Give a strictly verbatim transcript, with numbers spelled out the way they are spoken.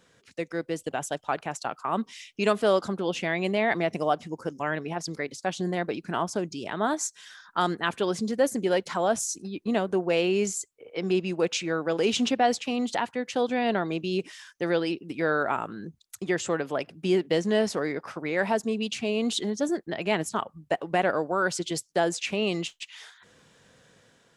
The group is the best life podcast dot com. If you don't feel comfortable sharing in there, I mean, I think a lot of people could learn, and we have some great discussion in there, but you can also D M us um, after listening to this and be like, tell us, you, you know, the ways and maybe which your relationship has changed after children, or maybe the really your, um, your sort of like be business or your career has maybe changed. And it doesn't, again, it's not be- better or worse. It just does change